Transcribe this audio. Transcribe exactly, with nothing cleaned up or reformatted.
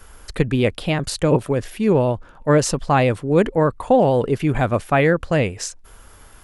It could be a camp stove with fuel, or a supply of wood or coal if you have a fireplace.